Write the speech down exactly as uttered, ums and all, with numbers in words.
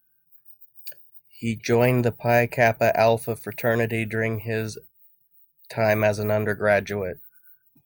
He joined the Pi Kappa Alpha fraternity during his time as an undergraduate.